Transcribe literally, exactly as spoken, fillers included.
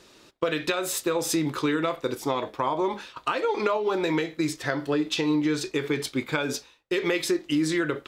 but it does still seem clear enough that it's not a problem. I don't know when they make these template changes if it's because it makes it easier to